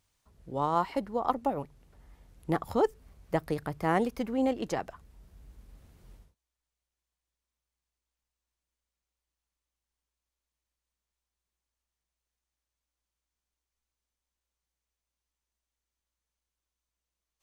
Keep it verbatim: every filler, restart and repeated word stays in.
واحد وأربعون. نأخذ دقيقتان لتدوين الإجابة.